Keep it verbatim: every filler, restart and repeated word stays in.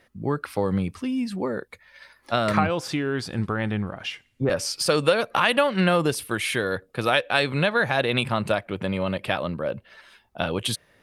Work for me, please work. Um, Kyle Sears and Brandon Rush. Yes. So the, I don't know this for sure because I I've never had any contact with anyone at Catlin Bread, uh, which is